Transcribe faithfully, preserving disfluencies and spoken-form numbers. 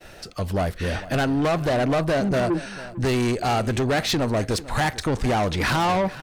of life. Yeah. And I love that. I love that the the uh, the direction of like this practical theology. How